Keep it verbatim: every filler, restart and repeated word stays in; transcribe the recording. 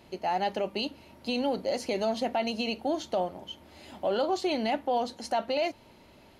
τα ανατροπή κινούνται σχεδόν σε πανηγυρικούς τόνους. Ο λόγος είναι πως στα πλαίσια